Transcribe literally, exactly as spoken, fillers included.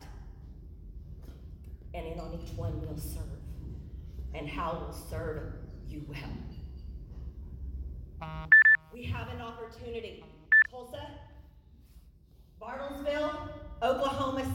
And then on each one we'll serve. And how we'll serve you well. We have an opportunity. Tulsa, Bartlesville, Oklahoma